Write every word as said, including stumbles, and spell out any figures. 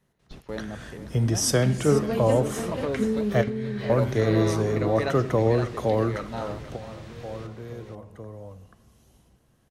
In the center of Edinburgh there is a water tower called Pont de Rotoron.